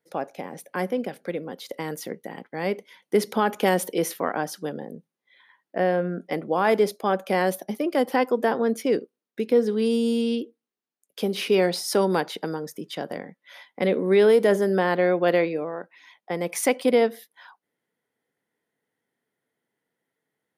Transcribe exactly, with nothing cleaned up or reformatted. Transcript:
podcast? I think I've pretty much answered that, right? This podcast is for us women. Um, and why this podcast? I think I tackled that one too, because we can share so much amongst each other. And it really doesn't matter whether you're an executive